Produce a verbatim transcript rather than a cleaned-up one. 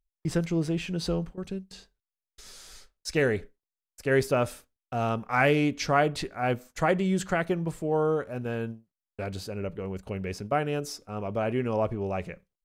decentralization is so important. Scary, scary stuff. Um, I tried to, I've tried to use Kraken before, and then I just ended up going with Coinbase and Binance. Um, but I do know a lot of people like it.